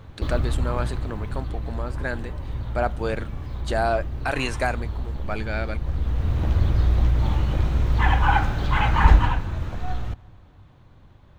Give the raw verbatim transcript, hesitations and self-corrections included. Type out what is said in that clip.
tal vez una base económica un poco más grande para poder ya arriesgarme, como valga, valga.